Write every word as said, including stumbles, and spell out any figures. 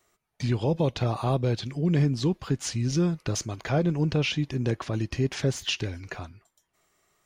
Die Roboter arbeiten ohnehin so präzise, dass man keinen Unterschied in der Qualität feststellen kann.